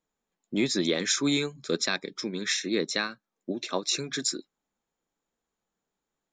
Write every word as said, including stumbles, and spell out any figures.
女子颜淑英则嫁给著名实业家吴调卿之子。